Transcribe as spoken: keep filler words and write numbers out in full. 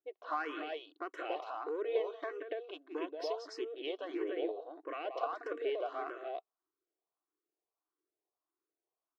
Thai तथा oriental kickboxing एतयोः प्राथमिकभेदः